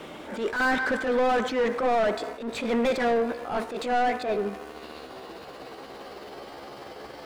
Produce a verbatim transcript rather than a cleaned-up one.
the ark of the Lord your God into the middle of the Jordan.